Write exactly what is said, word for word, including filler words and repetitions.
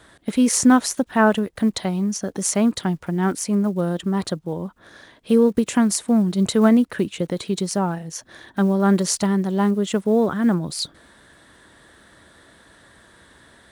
If he snuffs the powder it contains, at the same time pronouncing the word Metabor, he will be transformed into any creature that he desires, and will understand the language of all animals.